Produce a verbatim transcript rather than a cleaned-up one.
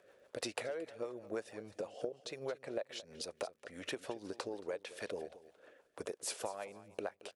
but he carried home with him the haunting recollections of that beautiful little red fiddle, with its fine black